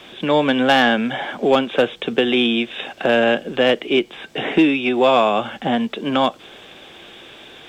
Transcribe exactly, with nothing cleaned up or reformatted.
Norman Lamb wants us to believe uh, that it's who you are and not